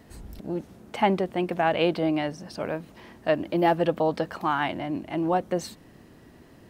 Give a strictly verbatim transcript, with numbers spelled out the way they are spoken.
We tend to think about aging as sort of an inevitable decline, and, and what this